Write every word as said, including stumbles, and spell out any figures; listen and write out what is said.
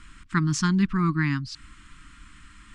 from the Sunday programs.